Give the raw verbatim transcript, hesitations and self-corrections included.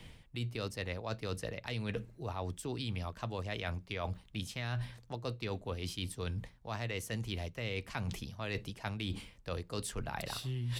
你丢这个，我丢这个，啊，因为我有做疫苗，较无遐严重，而且我搁丢过的时阵，我迄个身体内底抗体或者抵抗力都会搁出来啦。